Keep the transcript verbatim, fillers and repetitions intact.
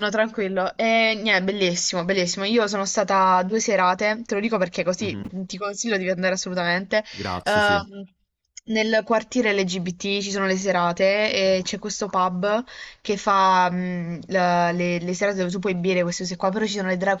No, tranquillo. E niente, bellissimo, bellissimo. Io sono stata due serate, te lo dico perché così Mhm. ti consiglio di andare assolutamente. Grazie, sì. Ehm, nel quartiere L G B T ci sono le serate e c'è questo pub che fa mm, la- le, le serate dove tu puoi bere queste cose qua, però ci sono le drag